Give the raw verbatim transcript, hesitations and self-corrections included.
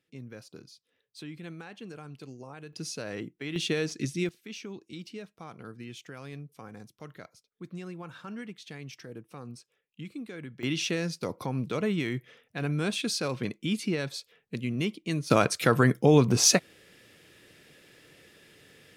investors. So you can imagine that I'm delighted to say BetaShares is the official E T F partner of the Australian Finance Podcast. With nearly one hundred exchange-traded funds, you can go to beta shares dot com dot a u and immerse yourself in E T Fs and unique insights covering all of the sectors.